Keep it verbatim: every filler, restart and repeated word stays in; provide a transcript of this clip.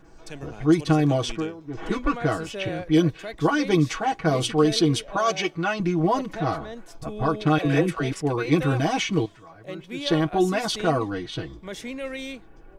Three-time Australian Supercars champion, driving Trackhouse Racing's Project ninety-one car, a part-time entry for international drivers to sample NASCAR racing.